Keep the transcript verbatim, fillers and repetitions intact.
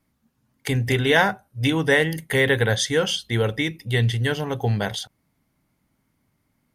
Quintilià diu d'ell que era graciós, divertit i enginyós en la conversa.